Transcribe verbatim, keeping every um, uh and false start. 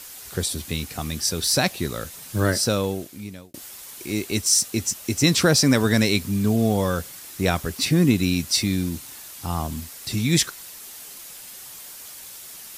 Christmas becoming so secular. Right. So, you know, it, it's it's it's interesting that we're going to ignore the opportunity to um, to use